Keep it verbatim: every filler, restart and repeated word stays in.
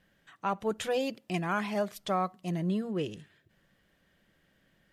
are portrayed in our health talk in a new way.